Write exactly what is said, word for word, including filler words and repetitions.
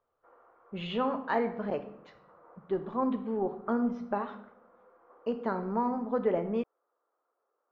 Jean Albrecht de Brandebourg-Ansbach est un membre de la maison